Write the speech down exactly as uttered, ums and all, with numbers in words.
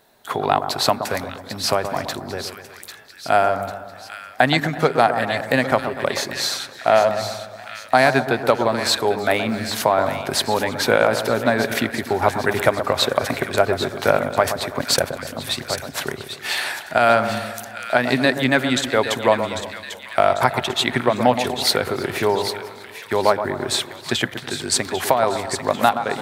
call out to something inside my tool lib. Um, and you can put that in a, in a couple of places. Um, I added the double underscore mains file this morning, so I, I know that a few people haven't really come across it. I think it was added with um, Python two point seven, obviously Python three. Um, and it ne you never used to be able to run uh, packages. You could run modules, so if, if your, your library was distributed as a single file, you could run that, but